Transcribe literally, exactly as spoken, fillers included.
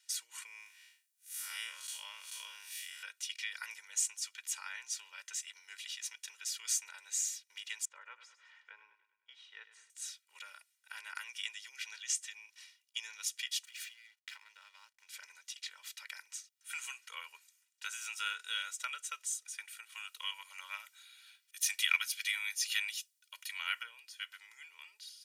suchen, die Artikel angemessen zu bezahlen, soweit das eben möglich ist mit den Ressourcen eines Medien-Startups. Wenn ich jetzt oder eine angehende Jungjournalistin Ihnen was pitcht, wie viel kann man da erwarten für einen Artikel auf Tag eins? fünfhundert Euro. Das ist unser äh, Standardsatz, das sind fünfhundert Euro Honorar. Jetzt sind die Arbeitsbedingungen sicher nicht optimal bei uns. Wir bemühen uns,